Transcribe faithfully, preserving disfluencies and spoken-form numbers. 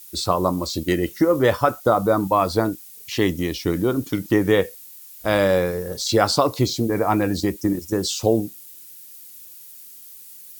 sağlanması gerekiyor ve hatta ben bazen şey diye söylüyorum, Türkiye'de e, siyasal kesimleri analiz ettiğinizde sol